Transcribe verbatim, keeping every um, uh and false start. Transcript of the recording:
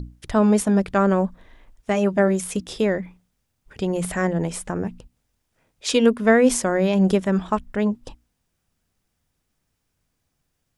told Mister McDonald that you were very sick here, putting his hand on his stomach. She looked very sorry and gave them hot drink.